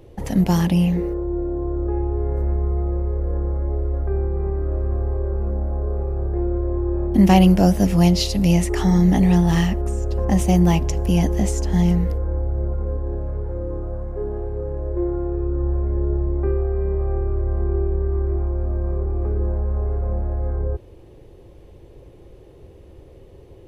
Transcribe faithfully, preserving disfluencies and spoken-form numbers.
and body. Inviting both of which to be as calm and relaxed as they'd like to be at this time.